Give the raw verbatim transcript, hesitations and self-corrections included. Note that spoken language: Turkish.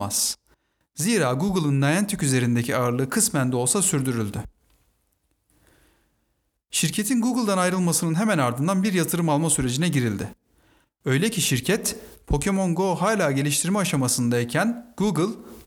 olmaz. Zira Google'ın Niantic üzerindeki ağırlığı kısmen de olsa sürdürüldü. Şirketin Google'dan ayrılmasının hemen ardından bir yatırım alma sürecine girildi. Öyle ki şirket Pokemon Go hala geliştirme aşamasındayken Google